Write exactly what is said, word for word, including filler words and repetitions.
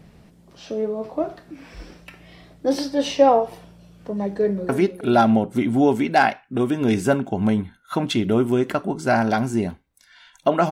I'll show you real quick. This is the shelf for my good movie. David là một vị vua vĩ đại đối với người dân của mình, không chỉ đối với các quốc gia láng giềng. Ông đã